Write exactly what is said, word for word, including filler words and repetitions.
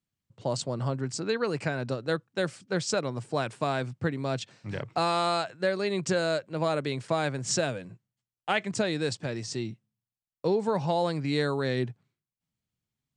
plus one hundred. So they really kind of don't. They're they're they're set on the flat five pretty much. Yeah. Uh, they're leaning to Nevada being five and seven. I can tell you this, Patty C. Overhauling the air raid